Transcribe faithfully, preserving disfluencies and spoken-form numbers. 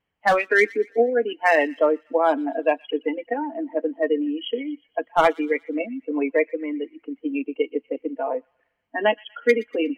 However, if you've already had dose one of AstraZeneca and haven't had any issues, ATAGI recommends, and we recommend that you continue to get your second dose. And that's critically